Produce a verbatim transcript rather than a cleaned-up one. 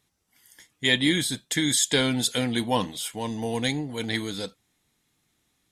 He had used the two stones only once, one morning when he was at